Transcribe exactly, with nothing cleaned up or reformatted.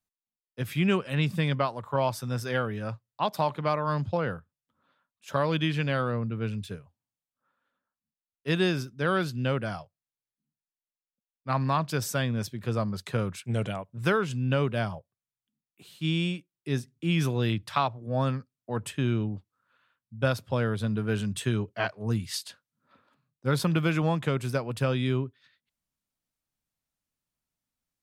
if you know anything about lacrosse in this area, I'll talk about our own player, Charlie DeGennaro in Division Two. It is, there is no doubt. Now, I'm not just saying this because I'm his coach. No doubt. There's no doubt. He is easily top one or two best players in Division Two, at least. There are some Division One coaches that will tell you